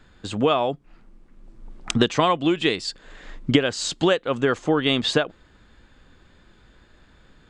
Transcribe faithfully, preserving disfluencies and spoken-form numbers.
as well. The Toronto Blue Jays get a split of their four-game set